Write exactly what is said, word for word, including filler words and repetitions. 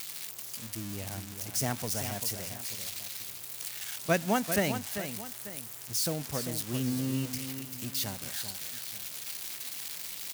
the um, examples I have today. But one thing is so important is we need each other.